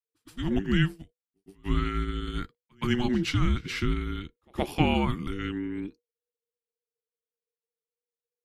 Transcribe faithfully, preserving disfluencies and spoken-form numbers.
ומגניב, ואני מאמין שככה